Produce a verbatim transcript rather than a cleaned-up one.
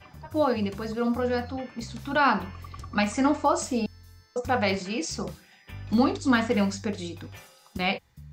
foi, depois virou um projeto estruturado. Mas se não fosse através disso, muitos mais teriam se perdido, né?